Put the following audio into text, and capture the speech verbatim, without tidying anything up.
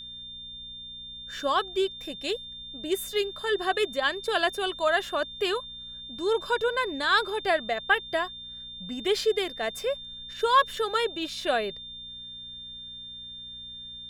সব দিক থেকেই বিশৃঙ্খলভাবে যান চলাচল করা সত্ত্বেও দুর্ঘটনা না ঘটার ব্যাপারটা বিদেশীদের কাছে সবসময় বিস্ময়ের।